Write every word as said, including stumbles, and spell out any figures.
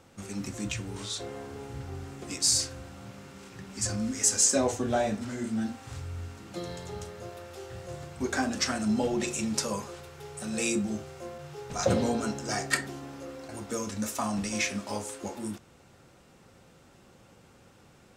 of individuals. It's it's a it's a self-reliant movement. We're kind of trying to mold it into a label, but at the moment, like, we're building the foundation of what we